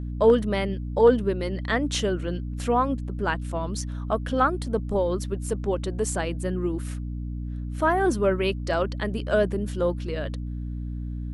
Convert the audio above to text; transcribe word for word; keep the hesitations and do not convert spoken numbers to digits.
Old men, old women, and children thronged the platforms or clung to the poles which supported the sides and roof. Fires were raked out and the earthen floor cleared.